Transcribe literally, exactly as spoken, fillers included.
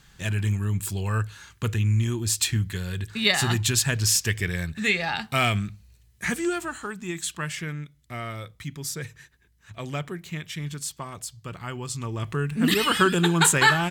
editing room floor, but they knew it was too good. Yeah. So they just had to stick it in. Yeah. Um, have you ever heard the expression, uh, people say, a leopard can't change its spots, but I wasn't a leopard? Have you ever heard anyone say that?